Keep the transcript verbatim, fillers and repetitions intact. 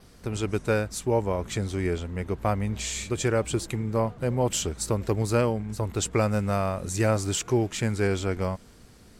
tym, żeby te słowa o księdzu Jerzym, jego pamięć docierała przede wszystkim do najmłodszych. Stąd to muzeum, są też plany na zjazdy szkół księdza Jerzego.